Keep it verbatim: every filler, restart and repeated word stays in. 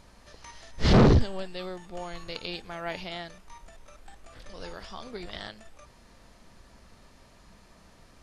When they were born, they ate my right hand. Well, they were hungry, man.